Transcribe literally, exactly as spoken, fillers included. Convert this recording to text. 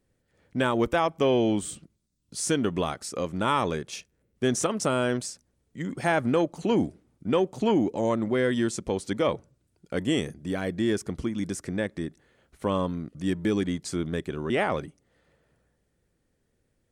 Now, without those cinder blocks of knowledge, then sometimes you have no clue, no clue on where you're supposed to go. Again, the idea is completely disconnected from the ability to make it a reality.